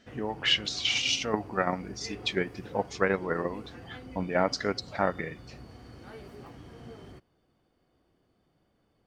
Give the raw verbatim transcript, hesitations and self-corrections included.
Yorkshire's showground is situated off Railway Road, on the outskirts of Harrogate.